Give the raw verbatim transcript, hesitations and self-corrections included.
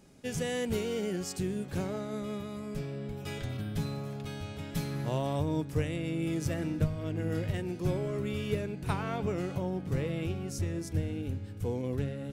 and is to come. All praise and honor and glory and power, oh praise his name forever.